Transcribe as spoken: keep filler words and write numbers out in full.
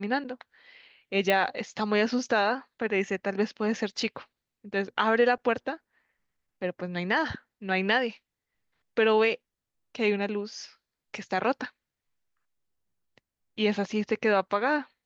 caminando. Ella está muy asustada, pero dice, tal vez puede ser Chico. Entonces abre la puerta, pero pues no hay nada, no hay nadie. Pero ve que hay una luz que está rota y esa sí se quedó apagada.